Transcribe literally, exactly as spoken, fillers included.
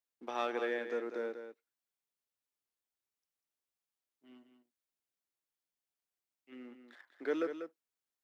भाग रहे हैं इधर-उधर। हुँ, हुँ। हुँ, गलत